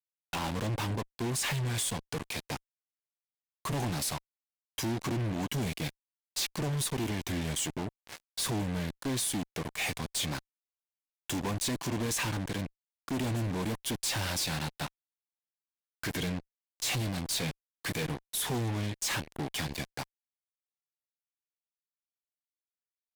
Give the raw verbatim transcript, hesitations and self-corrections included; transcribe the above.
아무런 방법도 사용할 수 없도록 했다. 그러고 나서 두 그룹 모두에게 시끄러운 소리를 들려주고 소음을 끌 수 있도록 해뒀지만 두 번째 그룹의 사람들은 끄려는 노력조차 하지 않았다. 그들은 체념한 채 그대로 소음을 참고 견뎠다.